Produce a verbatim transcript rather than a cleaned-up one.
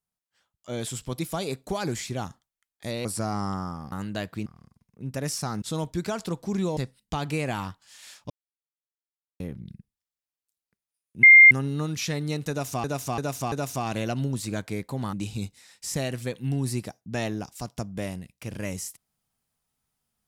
eh, su Spotify e quale uscirà. È cosa anda, quindi interessante. Sono più che altro curioso se pagherà. Non, non c'è niente da fare, da fare, da fare, da fare. La musica che comandi serve musica bella, fatta bene, che resti.